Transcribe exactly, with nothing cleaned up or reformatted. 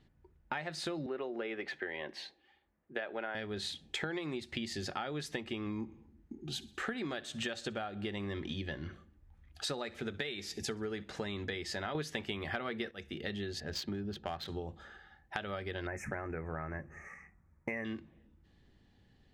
I have so little lathe experience that when I was turning these pieces, I was thinking pretty much just about getting them even. So like for the base, it's a really plain base. And I was thinking, how do I get like the edges as smooth as possible? How do I get a nice round over on it? And